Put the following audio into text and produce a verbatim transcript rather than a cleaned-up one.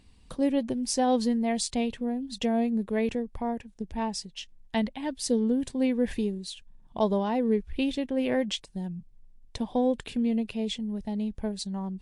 secluded themselves in their staterooms during the greater part of the passage, and absolutely refused, although I repeatedly urged them, to hold communication with any person on